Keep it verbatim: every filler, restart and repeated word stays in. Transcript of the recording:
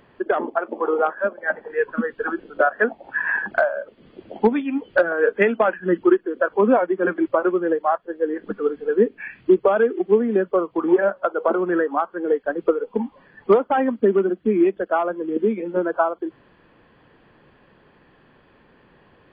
அனுப்பப்படுவதாக விஞ்ஞானிகள் ஏற்கனவே தெரிவித்திருந்தார்கள். புவியின் செயல்பாடுகளை குறித்து தற்போது அதிக அளவில் பருவநிலை மாற்றங்கள் ஏற்பட்டு வருகிறது. இவ்வாறு புவியில் ஏற்படக்கூடிய அந்த பருவநிலை மாற்றங்களை கணிப்பதற்கும் விவசாயம் செய்வதற்கு ஏற்ற காலங்கள் எது, எந்தெந்த காலத்தில்